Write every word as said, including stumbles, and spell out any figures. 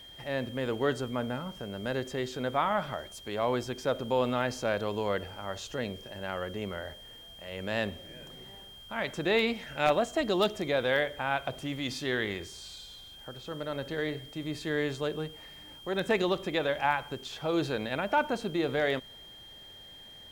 And may the words of my mouth and the meditation of our hearts be always acceptable in thy sight, O Lord, our strength and our Redeemer. Amen. Amen. All right, today, uh, let's take a look together at a T V series. Heard a sermon on a T V series lately? We're going to take a look together at The Chosen. And I thought this would be a very